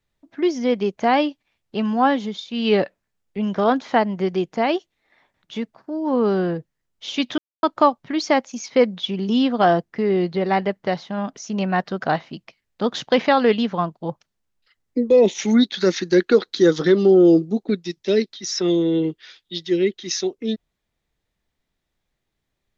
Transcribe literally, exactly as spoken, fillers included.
plus de détails et moi, je suis euh, une grande fan de détails. Du coup, euh, je suis tout encore plus satisfaite du livre euh, que de l'adaptation cinématographique. Donc, je préfère le livre en gros. Bon, oui, tout à fait d'accord qu'il y a vraiment beaucoup de détails qui sont, je dirais, qui sont